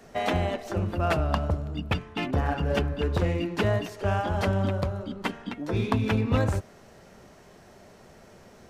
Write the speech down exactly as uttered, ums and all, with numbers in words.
have some fun. Now that the change has come, we must